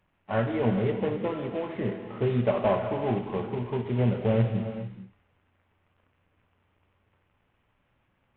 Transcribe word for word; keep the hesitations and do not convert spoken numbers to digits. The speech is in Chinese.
而利用微分交易公式可以找到输入和输出之间的关系。